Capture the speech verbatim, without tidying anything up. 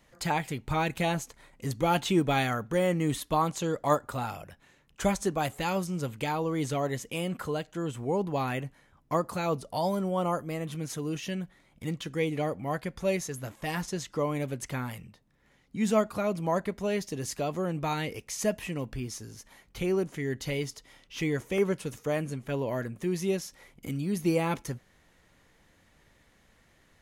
Tactic Podcast is brought to you by our brand new sponsor, ArtCloud. Trusted by thousands of galleries, artists, and collectors worldwide, ArtCloud's all-in-one art management solution and integrated art marketplace is the fastest growing of its kind. Use ArtCloud's marketplace to discover and buy exceptional pieces tailored for your taste, share your favorites with friends and fellow art enthusiasts, and use the app to